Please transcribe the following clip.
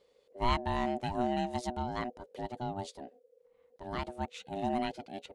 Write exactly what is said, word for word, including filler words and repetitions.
There burned the only visible lamp of political wisdom, the light of which illuminated Egypt.